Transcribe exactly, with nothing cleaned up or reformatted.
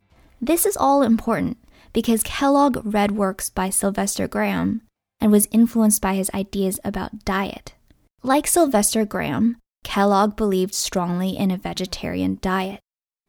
This is all important because Kellogg read works by Sylvester Graham and was influenced by his ideas about diet. Like Sylvester Graham, Kellogg believed strongly in a vegetarian diet.